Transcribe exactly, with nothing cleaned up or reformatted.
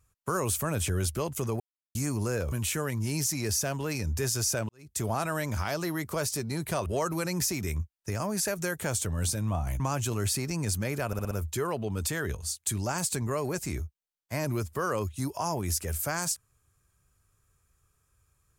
Burrow's furniture is built for the way you live, ensuring easy assembly and disassembly to honoring highly requested new color award-winning seating. They always have their customers in mind. Modular seating is made out of durable materials to last and grow with you. And with Burrow, you always get fast